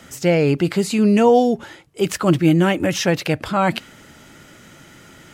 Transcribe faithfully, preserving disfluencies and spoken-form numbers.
Stay, because you know it's going to be a nightmare to try to get parking.